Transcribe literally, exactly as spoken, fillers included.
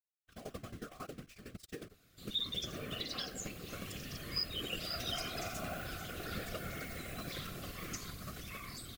and all them on your audio tunes too.